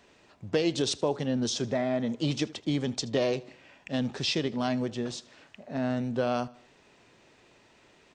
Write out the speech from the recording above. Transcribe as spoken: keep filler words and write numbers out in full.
Beige is spoken in the Sudan and Egypt even today, and Cushitic languages. And uh,